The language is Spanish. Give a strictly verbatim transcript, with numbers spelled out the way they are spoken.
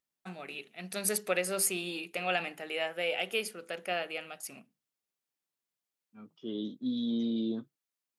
a morir. Entonces, por eso sí tengo la mentalidad de hay que disfrutar cada día al máximo. Ok, y